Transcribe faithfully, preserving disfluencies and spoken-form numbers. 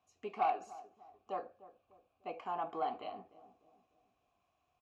because they're they kind of blend in.